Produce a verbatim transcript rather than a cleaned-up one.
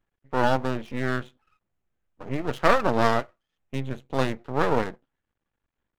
for all those years. He was hurt a lot. He just played through it.